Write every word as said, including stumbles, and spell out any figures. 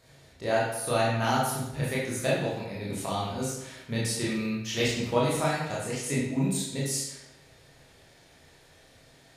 der so ein nahezu perfektes Rennwochenende gefahren ist, mit dem schlechten Qualifying, Platz sechzehn, und mit